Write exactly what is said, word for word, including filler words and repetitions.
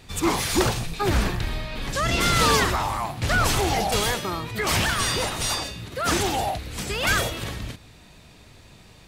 Adorable. See ya!